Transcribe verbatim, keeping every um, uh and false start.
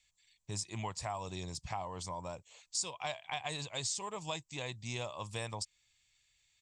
his immortality and his powers and all that. So I I, I sort of like the idea of Vandal